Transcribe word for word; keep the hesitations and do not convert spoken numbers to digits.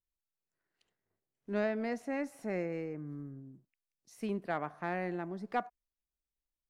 Nueve meses eh, sin trabajar en la música.